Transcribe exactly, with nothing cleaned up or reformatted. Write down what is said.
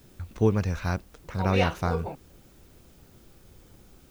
พูดมาเถอะครับทางเราอยากฟัง